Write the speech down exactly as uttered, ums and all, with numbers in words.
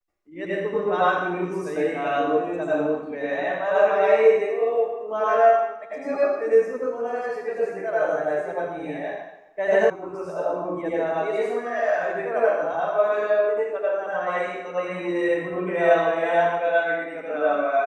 ये देखो बात बिल्कुल सही कहा, लोग चलो पे है पर भाई देखो तुम्हारा एक्चुअली तेरे को तो तुम्हारा शिक्षक से दिखा रहा था, ऐसा बात नहीं है कैसे कुछ सब किया था ये समय दिखा रहा था, पर ये करना भाई तो ये भूल गया हो यार करा नहीं कर रहा